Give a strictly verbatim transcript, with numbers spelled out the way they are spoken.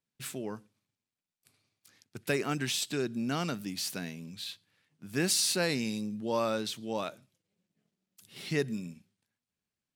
four. But they understood none of these things. This saying was what? Hidden